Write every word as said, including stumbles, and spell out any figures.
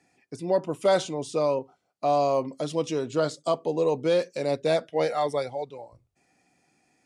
It's more professional. So um, I just want you to dress up a little bit. And at that point, I was like, hold on.